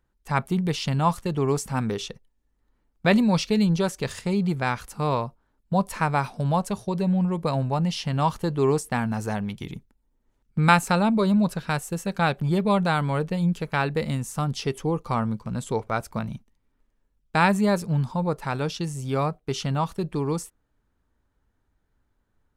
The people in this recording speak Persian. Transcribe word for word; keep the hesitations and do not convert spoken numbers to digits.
تبدیل به شناخت درست هم بشه. ولی مشکل اینجاست که خیلی وقتها ما توهمات خودمون رو به عنوان شناخت درست در نظر میگیریم. مثلا با یه متخصص قلب یه بار در مورد این که قلب انسان چطور کار میکنه صحبت کنین. بعضی از اونها با تلاش زیاد به شناخت درست